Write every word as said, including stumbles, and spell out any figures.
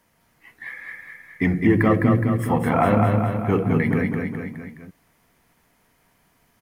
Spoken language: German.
Im Biergarten vor der Alm hört man den Krieg.